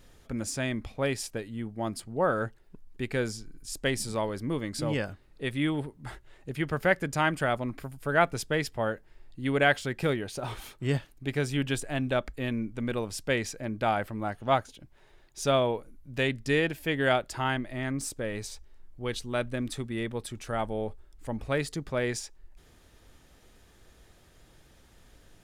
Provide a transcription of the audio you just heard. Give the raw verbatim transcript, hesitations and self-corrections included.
in the same place that you once were, because space is always moving. So yeah. if you if you perfected time travel and pr- forgot the space part, you would actually kill yourself. Yeah. Because you just end up in the middle of space and die from lack of oxygen. So they did figure out time and space, which led them to be able to travel from place to place.